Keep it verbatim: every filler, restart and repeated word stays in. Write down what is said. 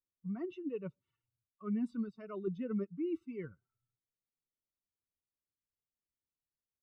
mentioned it if Onesimus had a legitimate beef here.